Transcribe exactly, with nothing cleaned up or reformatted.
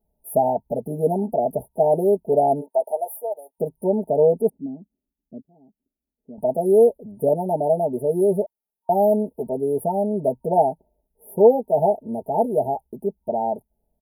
सा प्रतिदिनं प्रातःकाले कुरान् पठनस्य नेतृत्वं करोति स्म। तथा स्वपतये जननमरणविषयेषु तान् उपदेशान् दत्त्वा शोकः न कार्यः इति प्रार्थ्यते।